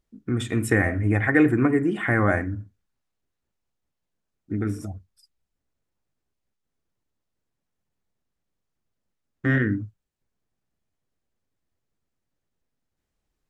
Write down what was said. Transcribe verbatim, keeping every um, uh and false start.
مش إنسان، هي الحاجة اللي في دماغي دي حيوان. بالظبط. امم.